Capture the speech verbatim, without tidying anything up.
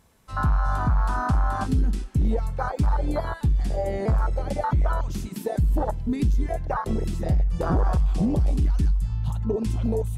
Yaga ya ya, yaga ya ya. She said fuck me, she damn me said. My gal, I don't know.